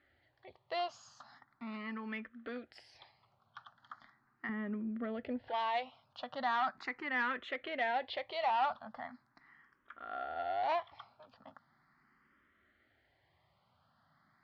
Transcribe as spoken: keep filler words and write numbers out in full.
like this, and we'll make boots, and we're looking fly. Check it out, check it out, check it out, check it out. Okay. Uh, let's make